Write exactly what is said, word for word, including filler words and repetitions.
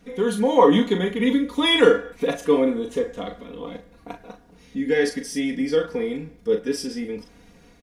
There's more. You can make it even cleaner. That's going into the TikTok, by the way. You guys could see these are clean, but this is even